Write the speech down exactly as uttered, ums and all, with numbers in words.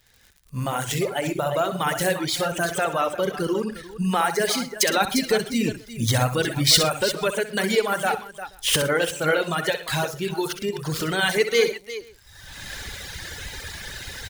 माझे आई बाबा माझ्या विश्वासाचा वापर करून माझ्याशी चलाखी करतील यावर विश्वासच बसत नाहीये माझा. सरळ सरळ माझ्या खासगी गोष्टीत घुसणं आहे ते.